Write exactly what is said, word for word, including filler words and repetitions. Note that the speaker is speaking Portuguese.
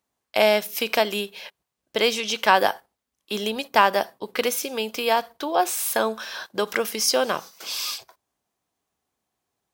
é, fica ali prejudicada e limitada o crescimento e a atuação do profissional.